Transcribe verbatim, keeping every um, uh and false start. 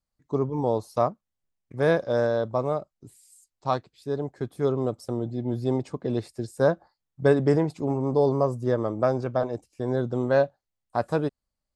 grubum olsa ve e, bana s- takipçilerim kötü yorum yapsa, müzi- müziğimi çok eleştirse be- benim hiç umurumda olmaz diyemem. Bence ben etkilenirdim ve ha, tabii